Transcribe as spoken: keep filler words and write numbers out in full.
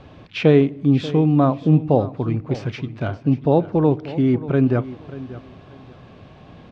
C'è insomma un popolo in questa città, un popolo che prende a